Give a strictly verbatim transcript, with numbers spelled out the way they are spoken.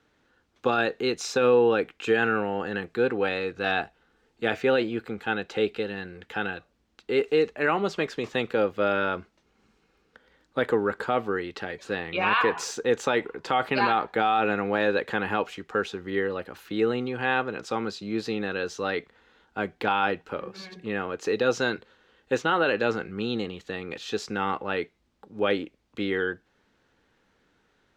but it's so like general in a good way that, yeah, I feel like you can kind of take it and kind of, it, it, it almost makes me think of, uh, like a recovery type thing. Yeah. Like it's, it's like talking yeah. about God in a way that kind of helps you persevere, like a feeling you have. And it's almost using it as like a guidepost, mm-hmm. you know, it's, it doesn't, it's not that it doesn't mean anything. It's just not like white beard,